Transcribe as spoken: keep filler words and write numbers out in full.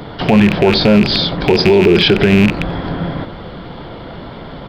twenty-four cents plus a little bit of shipping.